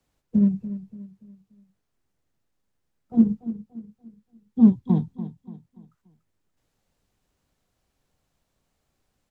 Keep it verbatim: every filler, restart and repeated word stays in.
うんうんうんうんうんうんうんうんうんうんうん